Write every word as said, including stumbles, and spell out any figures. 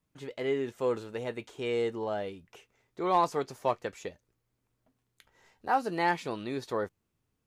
bunch of edited photos where they had the kid, like, doing all sorts of fucked up shit. And that was a national news story.